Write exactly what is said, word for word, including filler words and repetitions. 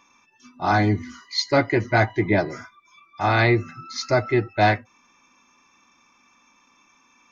I've stuck it back together. I've stuck it back